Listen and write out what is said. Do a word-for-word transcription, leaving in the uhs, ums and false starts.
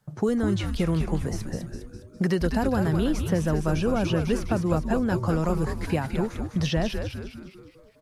płynąć w kierunku wyspy. Gdy dotarła na miejsce, zauważyła, że wyspa była pełna kolorowych kwiatów, drzew